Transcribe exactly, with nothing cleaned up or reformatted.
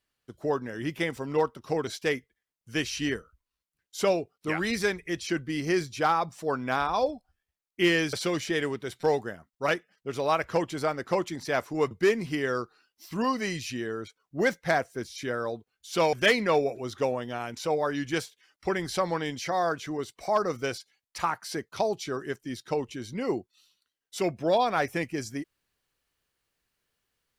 the coordinator. He came from North Dakota State this year. So the yeah. reason it should be his job for now is associated with this program, right? There's a lot of coaches on the coaching staff who have been here through these years with Pat Fitzgerald, so they know what was going on. So are you just putting someone in charge who was part of this toxic culture if these coaches knew? So Braun, I think, is the